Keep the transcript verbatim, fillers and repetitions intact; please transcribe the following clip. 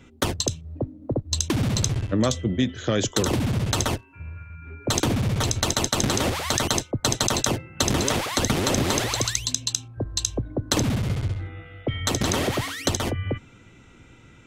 I must beat high score.